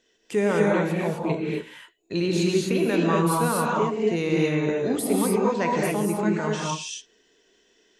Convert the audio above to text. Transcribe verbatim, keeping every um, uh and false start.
qu'un œuf complet. Les, les filles me demandent ça, en fait, euh, ou c'est moi qui pose la question des fois quand je